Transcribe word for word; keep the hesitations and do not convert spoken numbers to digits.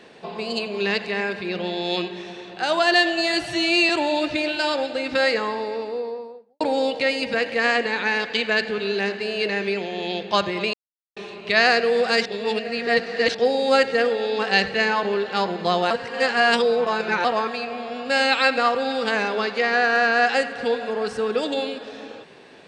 بهم لكافرون أولم يسيروا في الأرض فينظروا كيف كان عاقبة الذين من قبلهم كانوا أشد قوة وأثاروا الأرض وأثناها معر مما عمروها وجاءتهم رسلهم